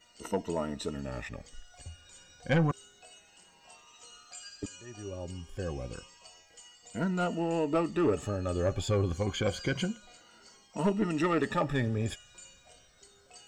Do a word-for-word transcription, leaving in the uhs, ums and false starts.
The Folk Alliance International. And with the debut album, Fairweather. And that will about do it for another episode of the Folk Chef's Kitchen. I hope you've enjoyed accompanying me